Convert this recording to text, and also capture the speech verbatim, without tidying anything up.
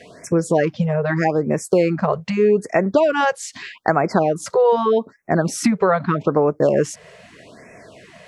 was like, you know, they're having this thing called Dudes and Donuts at my child's school, and I'm super uncomfortable with this.